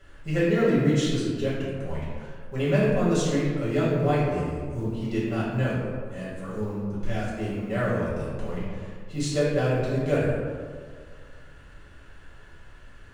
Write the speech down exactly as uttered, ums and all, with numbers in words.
He had nearly reached his objective point when he met upon the street a young white lady whom he did not know, and for whom, the path being narrow at that point, he stepped out into the gutter.